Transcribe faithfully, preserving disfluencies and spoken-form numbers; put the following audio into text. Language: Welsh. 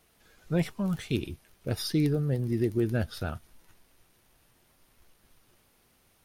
Yn eich barn chi, beth sydd yn mynd i ddigwydd nesaf?